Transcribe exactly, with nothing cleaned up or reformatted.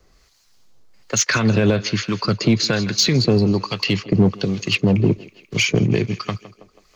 Das kann relativ lukrativ sein, beziehungsweise lukrativ genug, damit ich mein Leben schön leben kann.